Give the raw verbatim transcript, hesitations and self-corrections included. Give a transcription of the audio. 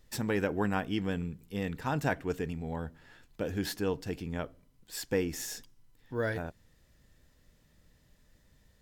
somebody that we're not even in contact with anymore, but who's still taking up space. Right. Uh,